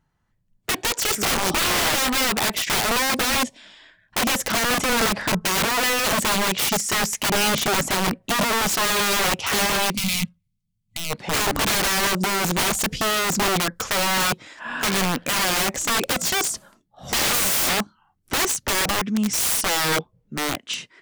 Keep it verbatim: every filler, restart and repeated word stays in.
But that's just a whole level of extra. And then guys, I guess commenting on like her body weight and saying like she's so skinny, she must have an eating disorder, like how are you gonna put out all of those recipes when you're clearly um, anorexic? It's just horrible. This bothered me so much.